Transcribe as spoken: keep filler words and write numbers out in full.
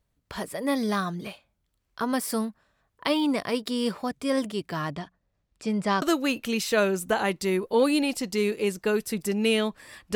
ꯐꯖꯅ ꯂꯥꯝꯂꯦ, ꯑꯃꯁꯨꯡ ꯑꯩꯅ ꯑꯩꯒꯤ ꯍꯣꯇꯦꯜꯒꯤ ꯀꯥꯗ ꯆꯤꯟꯖꯥꯛ The weekly shows that I do, all you need to do is go to Daniil